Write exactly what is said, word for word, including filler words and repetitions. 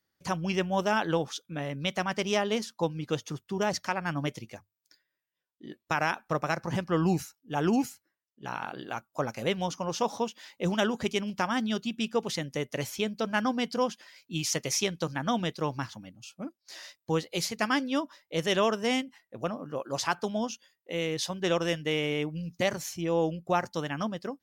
Está muy de moda los eh, metamateriales con microestructura a escala nanométrica para propagar, por ejemplo, luz. La luz, la, la, con la que vemos con los ojos, es una luz que tiene un tamaño típico pues entre trescientos nanómetros y setecientos nanómetros más o menos, ¿eh? Pues ese tamaño es del orden, bueno, lo, los átomos eh, son del orden de un tercio, un cuarto de nanómetro,